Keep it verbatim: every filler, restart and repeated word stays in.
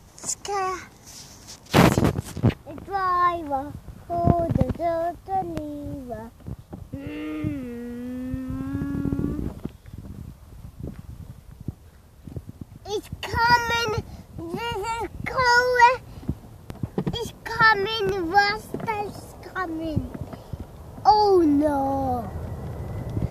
The driver, oh, the the lever. Mm. It's coming. This is cold. It's coming. Rasta is coming. Oh no.